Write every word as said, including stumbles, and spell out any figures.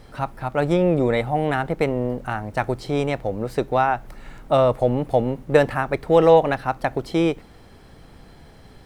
ครับครับแล้วยิ่งอยู่ในห้องน้ำที่เป็นอ่างจากุชิเนี่ยผมรู้สึกว่าเออผมผมเดินทางไปทั่วโลกนะครับจากุชิ